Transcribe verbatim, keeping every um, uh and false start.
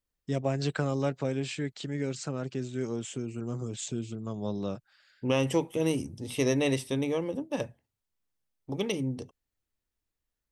Yabancı kanallar paylaşıyor. Kimi görsem herkes diyor ölse üzülmem, ölse üzülmem valla. Ben çok yani şeylerin eleştirilerini görmedim de. Bugün de indi.